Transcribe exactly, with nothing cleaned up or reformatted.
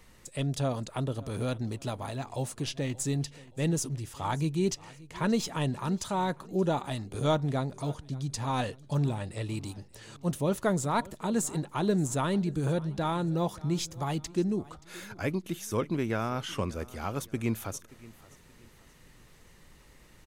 Ämter und andere Behörden mittlerweile aufgestellt sind, wenn es um die Frage geht, kann ich einen Antrag oder einen Behördengang auch digital online erledigen? Und Wolfgang sagt, alles in allem seien die Behörden da noch nicht weit genug. Eigentlich sollten wir ja schon seit Jahresbeginn fast